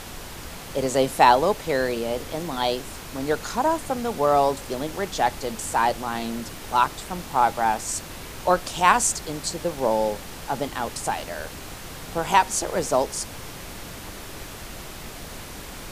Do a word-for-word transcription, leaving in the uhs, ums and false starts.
It is a fallow period in life when you're cut off from the world, feeling rejected, sidelined, blocked from progress, or cast into the role of an outsider. Perhaps it results